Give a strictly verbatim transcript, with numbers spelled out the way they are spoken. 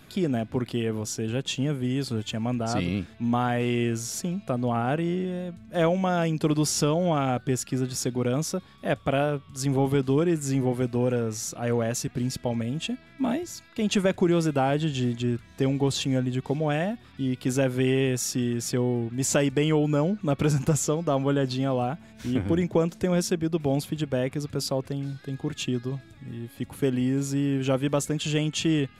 aqui, né? Porque você já tinha visto, já tinha mandado. Sim. Mas, sim, tá no ar e é uma introdução à pesquisa de segurança. É para desenvolvedores e desenvolvedoras iOS principalmente. Mas quem tiver curiosidade de, de ter um gostinho ali de como é e quiser ver se, se eu me saí bem ou não na apresentação, dá uma olhadinha lá. E por enquanto tenho recebido bons feedbacks, o pessoal tem, tem curtido. E fico feliz e já vi bastante gente